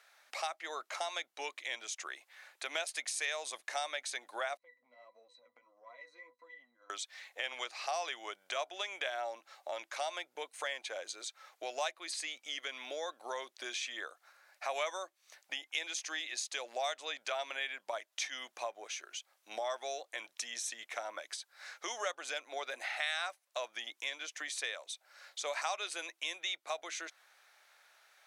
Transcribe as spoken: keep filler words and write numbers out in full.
popular comic book industry. Domestic sales of comics and graphic novels have been rising for years, and with Hollywood doubling down on comic book franchises, we'll likely see even more growth this year. However, the industry is still largely dominated by two publishers, Marvel and D C Comics, who represent more than half of the industry sales. So how does an indie publisher